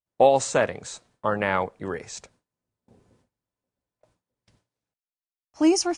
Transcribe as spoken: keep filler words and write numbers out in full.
All settings are now erased. Please refer